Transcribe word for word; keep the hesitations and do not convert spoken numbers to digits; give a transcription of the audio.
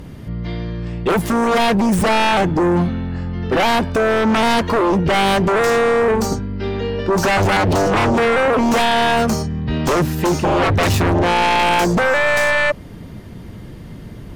Eu fui avisado pra tomar cuidado por causa de uma loira, eu fiquei apaixonado.